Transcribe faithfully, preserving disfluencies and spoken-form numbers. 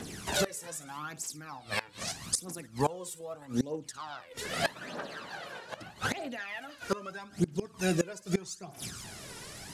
This place has an odd smell, man. It smells like rose water and low tide. Hey, Diana. Hello, madame. We brought the, the rest of your stuff.